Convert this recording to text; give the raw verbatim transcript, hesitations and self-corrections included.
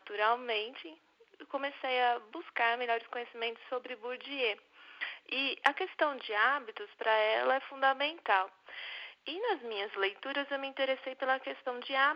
Naturalmente, eu comecei a buscar melhores conhecimentos sobre Bourdieu. E a questão de hábitos, para ela, é fundamental. E nas minhas leituras, eu me interessei pela questão de hábitos